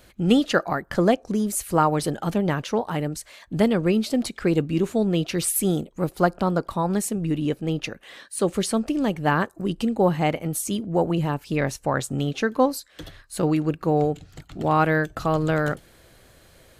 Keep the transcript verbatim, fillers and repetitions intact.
Nature art: collect leaves, flowers, and other natural items, then arrange them to create a beautiful nature scene. Reflect on the calmness and beauty of nature. So for something like that, we can go ahead and see what we have here as far as nature goes. So we would go watercolor